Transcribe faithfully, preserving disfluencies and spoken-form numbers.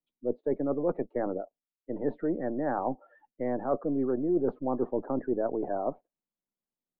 Let's take another look at Canada in history and now, and how can we renew this wonderful country that we have.